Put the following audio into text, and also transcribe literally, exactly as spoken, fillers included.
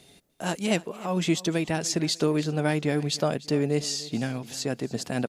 Uh, yeah, I always used to read out silly stories on the radio when we started doing this. You know, obviously I did my stand-up